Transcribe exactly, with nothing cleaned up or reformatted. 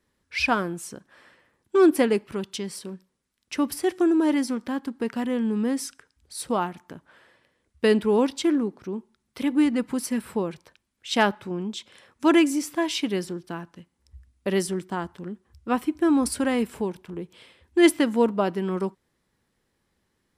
Șansă. Nu înțeleg procesul, ci observă numai rezultatul pe care îl numesc soartă. Pentru orice lucru trebuie depus efort și atunci vor exista și rezultate. Rezultatul va fi pe măsura efortului. Nu este vorba de noroc